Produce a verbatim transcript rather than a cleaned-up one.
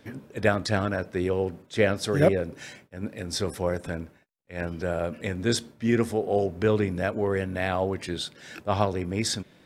downtown at the old Chancery, yep. and, and, and so forth. And, and uh, in this beautiful old building that we're in now, which is the Holly Mason